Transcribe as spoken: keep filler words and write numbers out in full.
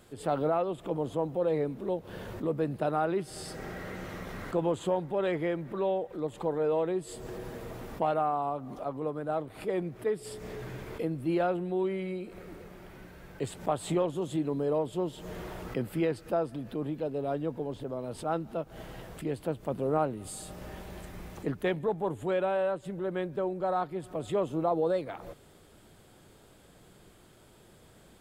Sagrados como son, por ejemplo, los ventanales, como son, por ejemplo, los corredores para aglomerar gentes en días muy espaciosos y numerosos en fiestas litúrgicas del año como Semana Santa, fiestas patronales. El templo por fuera era simplemente un garaje espacioso, una bodega.